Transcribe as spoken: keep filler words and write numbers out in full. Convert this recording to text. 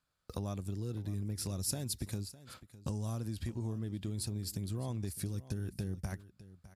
a lot of validity, and it makes a lot of sense, because a lot of these people who are maybe doing some of these things wrong, they feel like they're they're back